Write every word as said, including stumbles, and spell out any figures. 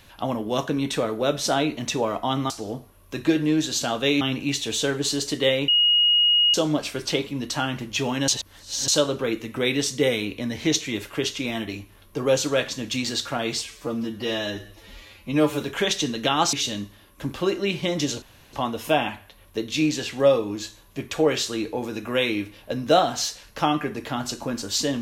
I want to welcome you to our website and to our online school. The good news is salvation Easter services today. So much for taking the time to join us to celebrate the greatest day in the history of Christianity, the resurrection of Jesus Christ from the dead. You know, for the Christian, the gospel completely hinges upon the fact that Jesus rose victoriously over the grave and thus conquered the consequence of sin.